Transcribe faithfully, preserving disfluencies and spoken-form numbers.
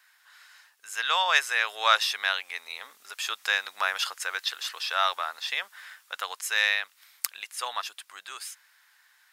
זה לא איזה אירוע שמארגנים, זה פשוט דוגמה אם יש לך צוות של שלושה ארבעה אנשים, ואתה רוצה ליצור משהו to produce.